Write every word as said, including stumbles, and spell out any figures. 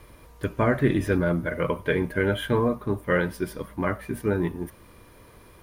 The party is a member of the International Conferences of Marxist-Leninism.